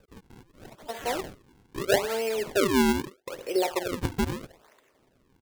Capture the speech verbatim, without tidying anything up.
Ajá. Ya no es en la comunidad.